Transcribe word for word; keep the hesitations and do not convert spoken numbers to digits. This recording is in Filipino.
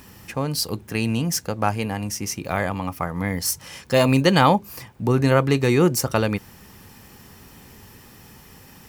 og trainings kabahin aning C C R ang mga farmers. Kaya ang Mindanao vulnerable gayud sa kalamidad.